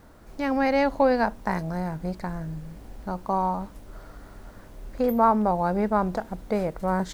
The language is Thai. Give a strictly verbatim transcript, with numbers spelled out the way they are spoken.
ยังไม่ได้คุยกับแต่งเลยค่ะพี่การแล้วก็พี่บอมบอกว่าพี่บอมจะอัปเดตว่า